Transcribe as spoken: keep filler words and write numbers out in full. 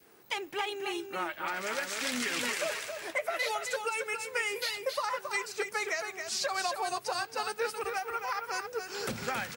Then blame me. Right, I'm arresting you. If anyone's to blame, it's me. If I hadn't been stupid and showing off all the time, none of this would have ever happened. Right.